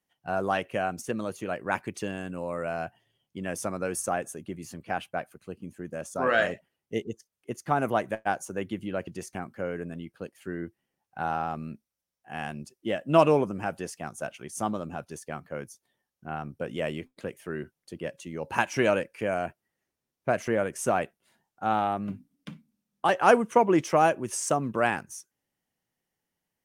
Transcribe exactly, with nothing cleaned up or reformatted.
uh, like um, similar to like Rakuten or, uh, you know, some of those sites that give you some cash back for clicking through their site. Right. right? It, it's, it's kind of like that. So they give you like a discount code and then you click through. Um, and yeah, not all of them have discounts, actually. Some of them have discount codes. Um, but yeah, you click through to get to your patriotic, uh, patriotic site. Um, I, I would probably try it with some brands.